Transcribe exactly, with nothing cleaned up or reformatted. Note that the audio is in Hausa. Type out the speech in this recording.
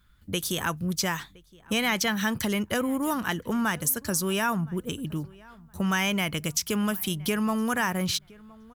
da ke Abuja yana jan hankalin ɗaruruwan al'umma da suka zo yawon buɗe ido, kuma yana daga cikin mafi girman wuraren